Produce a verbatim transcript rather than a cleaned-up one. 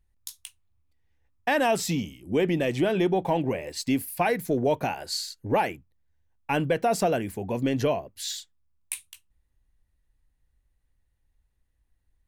N L C, wey be Nigerian Labour Congress, dey fight for workers' right and better salary for government jobs.